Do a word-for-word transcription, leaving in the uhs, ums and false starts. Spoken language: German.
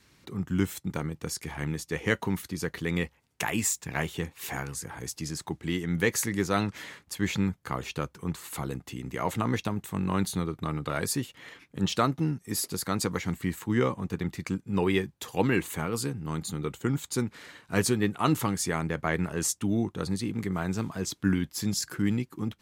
und lüften damit das Geheimnis der Herkunft dieser Klänge. Geistreiche Verse heißt dieses Couplet im Wechselgesang zwischen Karlstadt und Valentin. Die Aufnahme stammt von neunzehnhundertneununddreißig. Entstanden ist das Ganze aber schon viel früher unter dem Titel Neue Trommelverse neunzehnhundertfünfzehn. Also in den Anfangsjahren der beiden als Duo, da sind sie eben gemeinsam als Blödsinnskönig und